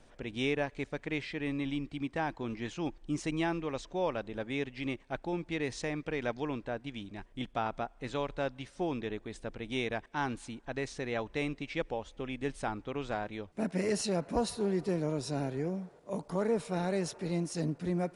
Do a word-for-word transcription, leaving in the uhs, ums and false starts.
Preghiera che fa crescere nell'intimità con Gesù, insegnando la scuola della Vergine a compiere sempre la volontà divina. Il Papa esorta a diffondere questa preghiera, anzi ad essere autentici apostoli del Santo Rosario. Per essere apostoli del Rosario occorre fare esperienza in prima